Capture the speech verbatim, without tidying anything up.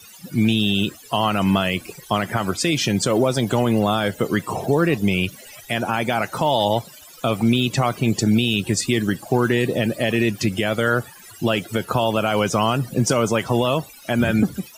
me on a mic on a conversation. So it wasn't going live, but recorded me. And I got a call of me talking to me because he had recorded and edited together like the call that I was on. And so I was like, hello. And then